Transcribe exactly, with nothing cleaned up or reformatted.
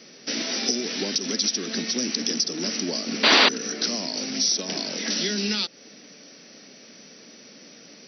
Or want to register a complaint against a loved one? Call Solve. You're not.